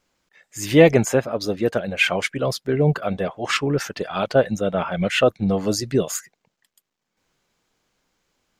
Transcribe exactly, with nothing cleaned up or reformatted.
Swjaginzew absolvierte eine Schauspielausbildung an der Hochschule für Theater in seiner Heimatstadt Nowosibirsk.